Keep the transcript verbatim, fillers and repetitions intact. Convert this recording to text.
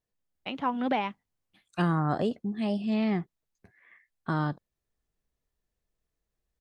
bản thân nữa bà. Ờ, ý cũng hay ha. Ờ,